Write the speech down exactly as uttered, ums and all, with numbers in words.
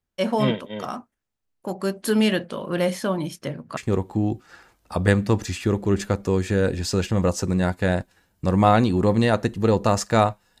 絵本とか、こうグッズ見るto嬉しそうにしてるから。roku a během toho příštího roku dočkat to, že, že se začneme vracet na nějaké normální úrovně a teď bude otázka,